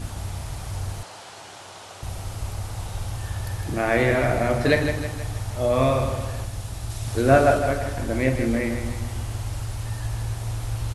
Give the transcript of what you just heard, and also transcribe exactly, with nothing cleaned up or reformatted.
ما هي انا قلت لك. اه لا لا فاكر ده مية في المية.